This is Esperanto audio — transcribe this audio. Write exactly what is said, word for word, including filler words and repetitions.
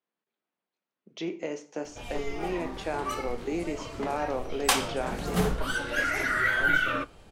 Ĝi estas en mia ĉambro, diris Klaro leviĝante.